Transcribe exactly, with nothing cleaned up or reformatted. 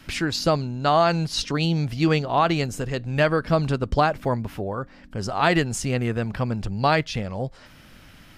capture some non-stream viewing audience that had never come to the platform before, because I didn't see any of them come into my channel.